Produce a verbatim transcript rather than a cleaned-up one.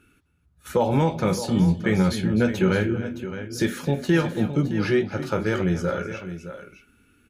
Formant ainsi une péninsule naturelle, ses frontières ont peu bougé à travers les âges.